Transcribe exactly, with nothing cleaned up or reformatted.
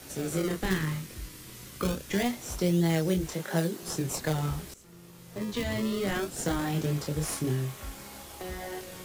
is in a bag, got dressed in their winter coats and scarves, and journeyed outside into the snow.